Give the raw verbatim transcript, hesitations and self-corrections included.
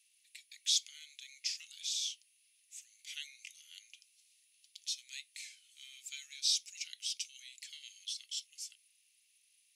expanding trellis from Poundland to make uh, various projects, toy cars, that sort of thing.